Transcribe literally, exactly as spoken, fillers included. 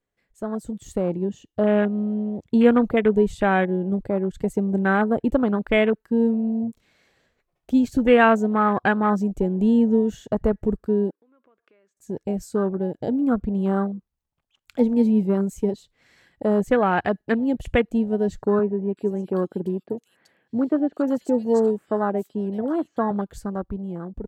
São assuntos sérios um, e eu não quero deixar, não quero esquecer-me de nada e também não quero que, que isto dê asa a, mal, a maus entendidos, até porque o meu podcast é sobre a minha opinião, as minhas vivências, uh, sei lá, a, a minha perspectiva das coisas e aquilo em que eu acredito. Muitas das coisas que eu vou falar aqui não é só uma questão de opinião, porque